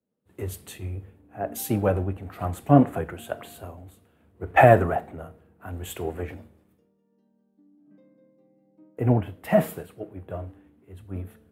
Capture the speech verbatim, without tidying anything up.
is to uh, see whether we can transplant photoreceptor cells, repair the retina, and restore vision. In order to test this, what we've done is we've